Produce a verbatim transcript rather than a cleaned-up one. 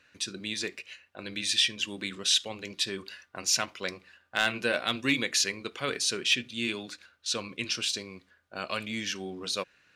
to the music, and the musicians will be responding to and sampling and, uh, and remixing the poets, so it should yield some interesting, uh, unusual results.